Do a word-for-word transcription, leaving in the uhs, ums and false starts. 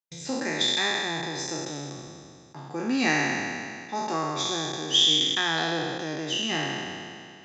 Szokás elváltoztatnunk, akkor milyen hatalmas lehetőség áll előtted, és milyen